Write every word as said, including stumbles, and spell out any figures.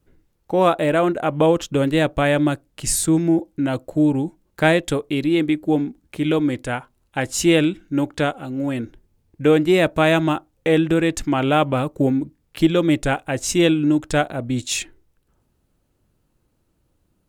Koa e roundabout donj e apaya ma Kisumu Nakuru kaeto iriembi kuom kilomita achiel nukta ang'wen. Donj e apaya ma Eldoret Malaba kuom kilomita achiel nukta abich.